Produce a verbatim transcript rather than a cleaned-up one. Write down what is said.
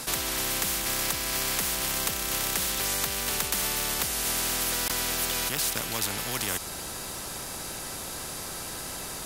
Yes, that was an audio.